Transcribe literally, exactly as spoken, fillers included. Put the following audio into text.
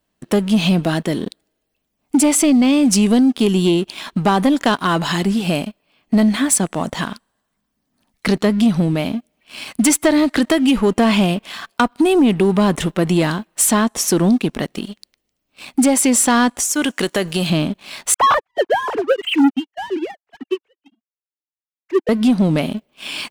कृतज्ञ हैं बादल। जैसे नए जीवन के लिए बादल का आभारी है नन्हा सा पौधा। कृतज्ञ हूं मैं, जिस तरह कृतज्ञ होता है अपने में डूबा ध्रुपदिया सात सुरों के प्रति। जैसे सात सुर कृतज्ञ हैं, कृतज्ञ हूं मैं